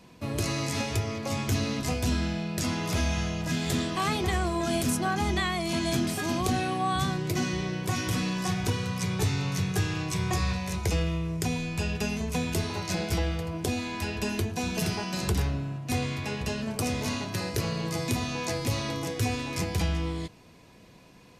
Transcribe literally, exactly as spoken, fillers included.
I know it's not an island for one.